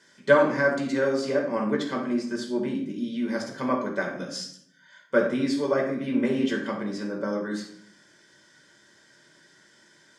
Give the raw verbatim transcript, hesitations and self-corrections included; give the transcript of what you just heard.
We don't have details yet on which companies this will be. The E U has to come up with that list. But these will likely be major companies in the Belarus